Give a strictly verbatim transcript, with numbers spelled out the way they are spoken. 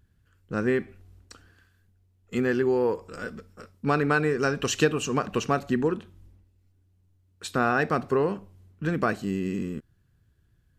Δηλαδή είναι λίγο money money, δηλαδή το σκέτο, το smart keyboard στα iPad Pro δεν υπάρχει